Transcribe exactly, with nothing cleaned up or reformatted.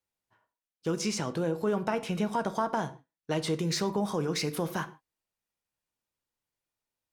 有几小队会用掰甜甜花的花瓣来决定收工后由谁做饭。